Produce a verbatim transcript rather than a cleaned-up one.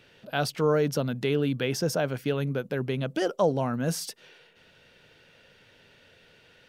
asteroids on a daily basis. I have a feeling that they're being a bit alarmist.